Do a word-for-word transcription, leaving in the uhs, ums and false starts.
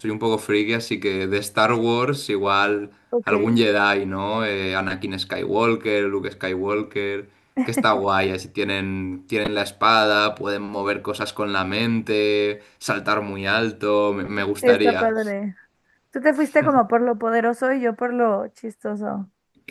soy un poco friki, así que de Star Wars igual Ok. algún Jedi, ¿no? Eh, Anakin Skywalker, Luke Skywalker, que está guay, así tienen, tienen la espada, pueden mover cosas con la mente, saltar muy alto, me, me Está gustaría. padre. Tú te fuiste como por lo poderoso y yo por lo chistoso.